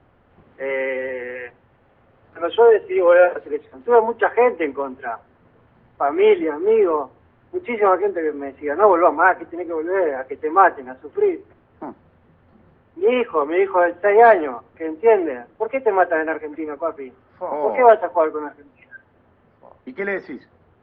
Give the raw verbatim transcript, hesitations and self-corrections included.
Eh, cuando yo decidí volver a la selección, tuve mucha gente en contra, familia, amigos, muchísima gente que me decía, no volvás más, que tenés que volver, a que te maten, a sufrir. Hmm. Mi hijo, mi hijo de seis años, que entiende, ¿por qué te matan en Argentina, papi? Oh. ¿Por qué vas a jugar con Argentina? ¿Y qué le decís?